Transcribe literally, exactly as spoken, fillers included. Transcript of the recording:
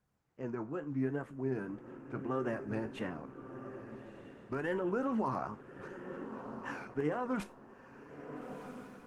and there wouldn't be enough wind to blow that match out. But in a little while, the others